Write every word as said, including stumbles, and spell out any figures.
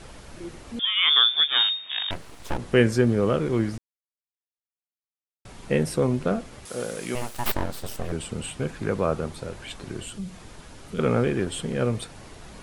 Çok benzemiyorlar o yüzden. En sonunda e, yumurta sarısı soruyorsun üstüne. File badem serpiştiriyorsun. Fırına veriyorsun yarım saat.